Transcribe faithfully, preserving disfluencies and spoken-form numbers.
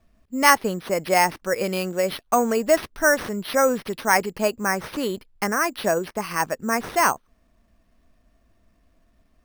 Nothing, said Jasper in English, only this person chose to try to take my seat, and I chose to have it myself.